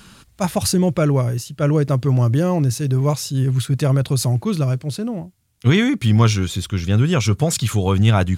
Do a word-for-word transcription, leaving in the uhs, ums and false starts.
pas forcément palois. Et si palois est un peu moins bien, on essaye de voir si vous souhaitez remettre ça en cause. La réponse est non. Hein. Oui, oui, puis moi, je, c'est ce que je viens de dire. Je pense qu'il faut revenir à du